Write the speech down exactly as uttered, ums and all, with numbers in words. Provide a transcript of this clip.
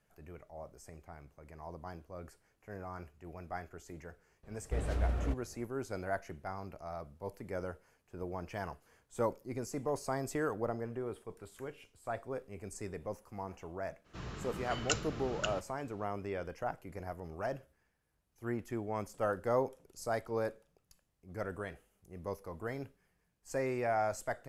To do it all at the same time, plug in all the bind plugs, turn it on, do one bind procedure. In this case, I've got two receivers and they're actually bound uh, both together to the one channel. So you can see both signs here. What I'm going to do is flip the switch, cycle it, and you can see they both come on to red. So if you have multiple uh, signs around the, uh, the track, you can have them red. Three, two, one, start, go. Cycle it, go to green. You both go green. Say uh, spect